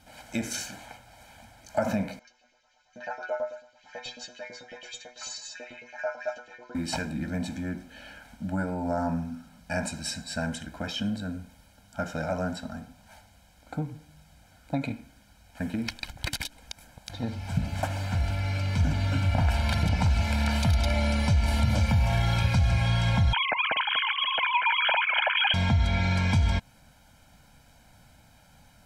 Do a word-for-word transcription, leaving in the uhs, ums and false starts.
if I think now that I've mentioned some things, it'll be interesting to see how the other people you said that you've interviewed will um, answer the same sort of questions, and hopefully I learn something. Cool. Thank you. Thank you. Cheers.